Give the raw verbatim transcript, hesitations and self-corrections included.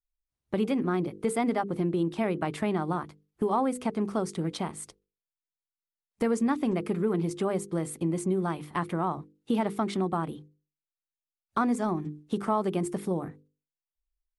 But he didn't mind it. This ended up with him being carried by Trina a lot, who always kept him close to her chest. There was nothing that could ruin his joyous bliss in this new life. After all, he had a functional body. On his own, he crawled against the floor.